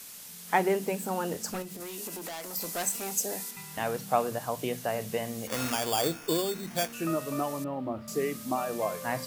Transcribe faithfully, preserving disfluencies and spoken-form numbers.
I didn't think someone at twenty-three could be diagnosed with breast cancer. I was probably the healthiest I had been in my life. Early detection of a melanoma saved my life. I